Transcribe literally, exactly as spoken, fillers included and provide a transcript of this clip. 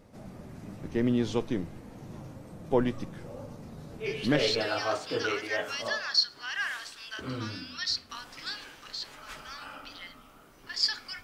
Gemini Zotim. Politik. Meş. Azərbaycan aşıqları arasında tanınmış adlı aşıqlardan biri. Aşıq